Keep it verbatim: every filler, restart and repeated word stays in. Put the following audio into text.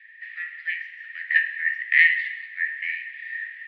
fun place and stuff like that for his actual birthday.